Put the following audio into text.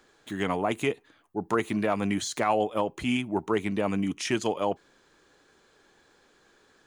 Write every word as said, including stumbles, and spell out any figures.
You're going to like it. We're breaking down the new Scowl L P. We're breaking down the new Chisel L P.